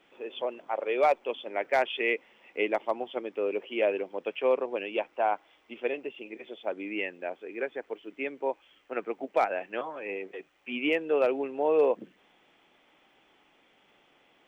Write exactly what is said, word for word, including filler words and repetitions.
son arrebatos en la calle, eh, la famosa metodología de los motochorros, bueno, y hasta diferentes ingresos a viviendas. Gracias por su tiempo, bueno, preocupadas, ¿no? Eh, pidiendo de algún modo